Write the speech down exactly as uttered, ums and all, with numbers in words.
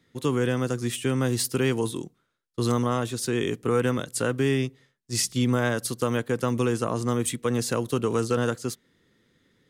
Pokud to vyjedeme, tak zjišťujeme historii vozu. To znamená, že si projedeme C B I, zjistíme, co tam, jaké tam byly záznamy, případně se auto dovezené, tak se